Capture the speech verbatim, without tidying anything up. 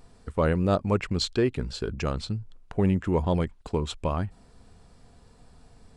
"If I am not much mistaken," said Johnson, pointing to a hummock close by.